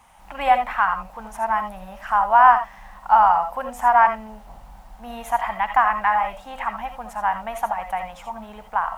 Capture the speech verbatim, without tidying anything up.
เรียนถามคุณสรัญอย่างนี้ค่ะว่าคุณสรัญมีสถานการณ์อะไรที่ทำให้คุณสรัญไม่สบายใจในช่วงนี้หรือเปล่า